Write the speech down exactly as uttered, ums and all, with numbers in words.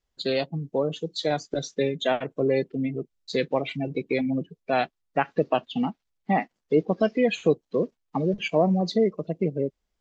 যে এখন বয়স হচ্ছে আস্তে আস্তে, যার ফলে তুমি হচ্ছে পড়াশোনার দিকে মনোযোগটা রাখতে পারছো না। হ্যাঁ, এই কথাটি সত্য, আমাদের সবার মাঝে এই কথাটি হয়ে